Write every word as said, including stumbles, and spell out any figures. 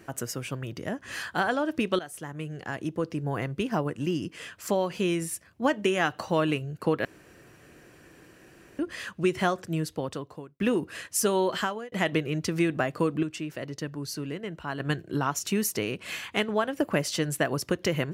parts of social media, uh, a lot of people are slamming uh, Ipoh Timur M P Howard Lee for his, what they are calling, quote, with health news portal Code Blue. So Howard had been interviewed by Code Blue chief editor Bu Sulin in Parliament last Tuesday, and one of the questions that was put to him